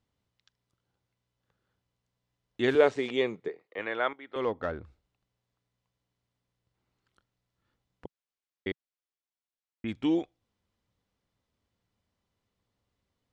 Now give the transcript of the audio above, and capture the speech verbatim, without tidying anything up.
Y es la siguiente, en el ámbito local. Si tú